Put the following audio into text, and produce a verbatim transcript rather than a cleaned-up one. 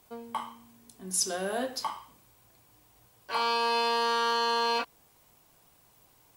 and slurred.